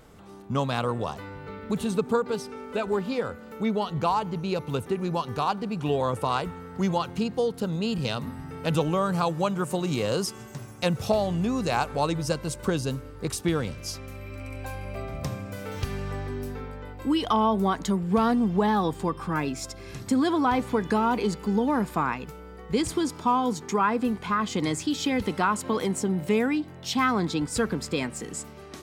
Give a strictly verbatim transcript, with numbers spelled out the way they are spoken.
no matter what, which is the purpose that we're here. We want God to be uplifted. We want God to be glorified. We want people to meet him and to learn how wonderful he is. And Paul knew that while he was at this prison experience. We all want to run well for Christ, to live a life where God is glorified. This was Paul's driving passion as he shared the gospel in some very challenging circumstances.